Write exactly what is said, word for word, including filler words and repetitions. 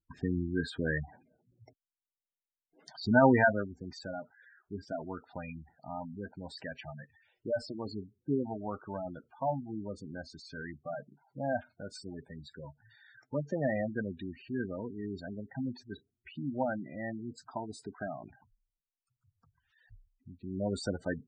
things this way. So now we have everything set up with that work plane um, with no sketch on it. Yes, it was a bit of a workaround that probably wasn't necessary, but yeah, that's the way things go. One thing I am going to do here, though, is I'm going to come into this P one, and let's call this the crown. You can notice that if I